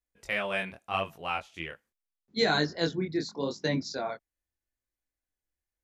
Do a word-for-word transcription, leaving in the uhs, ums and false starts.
tail end of last year. Yeah, as, as we disclose, thanks, uh,